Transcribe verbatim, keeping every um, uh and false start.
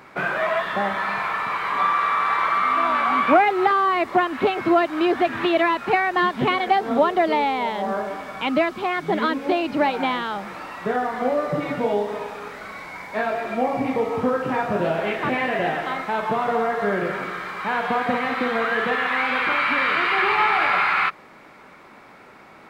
We're live from Kingswood Music Theatre at Paramount Canada's Wonderland. And there's Hanson on stage right now. There are more people, uh, more people per capita in Canada have bought a record, have bought the Hanson record than anyone in the country.